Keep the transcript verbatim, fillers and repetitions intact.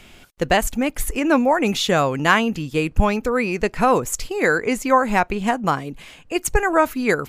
The best mix in the morning show, ninety-eight point three The Coast. Here is your happy headline. It's been a rough year